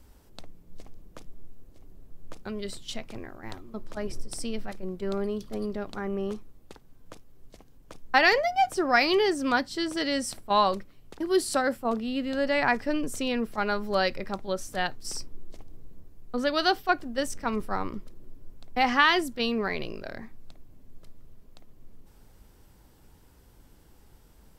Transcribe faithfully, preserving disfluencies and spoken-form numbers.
I'm just checking around the place to see if I can do anything. Don't mind me. I don't think it's rain as much as it is fog. It was so foggy the other day. I couldn't see in front of like a couple of steps. I was like, where the fuck did this come from? It has been raining though.